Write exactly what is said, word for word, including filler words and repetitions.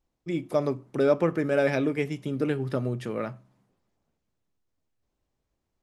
Y cuando prueba por primera vez algo que es distinto, les gusta mucho, ¿verdad?